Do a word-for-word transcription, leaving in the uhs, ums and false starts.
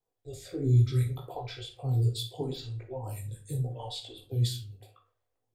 The three drink Pontius Pilate's poisoned wine in the master's basement.